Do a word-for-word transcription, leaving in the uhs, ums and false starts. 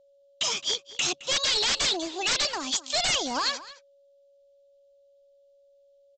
勝手にレディーに触れるのは失礼よ。